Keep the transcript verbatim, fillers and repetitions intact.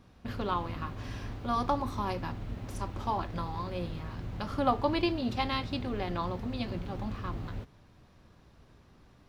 คือเราไงคะเราก็ต้องมาคอยแบบซัปพอร์ตน้องอะไรอย่างเงี้ยแล้วคือเราก็ไม่ได้มีแค่หน้าที่ดูแลน้องเราก็มีอย่างอื่นที่เราต้องทำอะ